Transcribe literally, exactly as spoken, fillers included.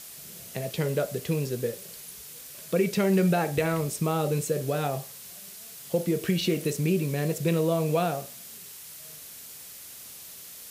and I turned up the tunes a bit. But he turned them back down, smiled, and said, "Wow, hope you appreciate this meeting, man. It's been a long while."